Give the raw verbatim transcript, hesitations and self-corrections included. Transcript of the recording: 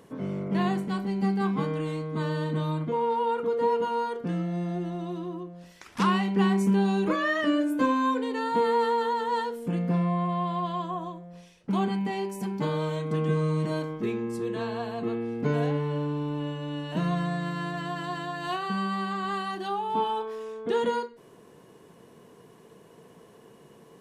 There's nothing that a hundred men or more could ever do. I bless the rains down in Africa. Gonna take some time to do the things we never had. Oh, do do.